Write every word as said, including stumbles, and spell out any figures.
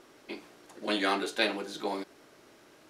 when you understand what is going on.